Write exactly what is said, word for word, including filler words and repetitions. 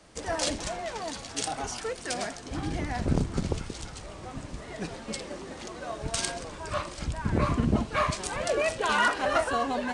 Ja. Is goed hoor. Ja. Ja, dat is wel